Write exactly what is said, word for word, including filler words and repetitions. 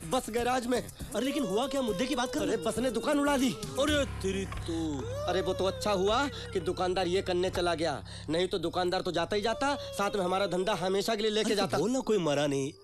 बस गैराज में। अरे लेकिन हुआ क्या, मुद्दे की बात कर रहे? बस ने दुकान उड़ा दी। अरे तेरी तो। अरे वो तो अच्छा हुआ कि दुकानदार ये करने चला गया, नहीं तो दुकानदार तो जाता ही जाता, साथ में हमारा धंधा हमेशा के लिए लेके जाता। बोलना कोई मरा नहीं।